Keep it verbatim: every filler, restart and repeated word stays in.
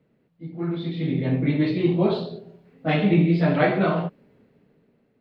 equal to sixty degrees, and previously it was ninety degrees, and right now